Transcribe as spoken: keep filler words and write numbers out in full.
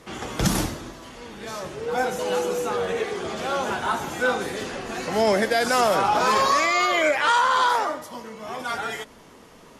Come on, hit that nine.